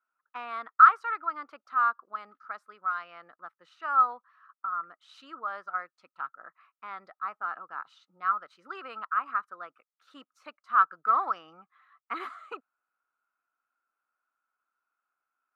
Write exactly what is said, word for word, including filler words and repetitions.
And I started going on TikTok when Presley Ryan left the show. Um, she was our TikToker, and I thought, oh gosh, now that she's leaving, I have to like keep TikTok going. And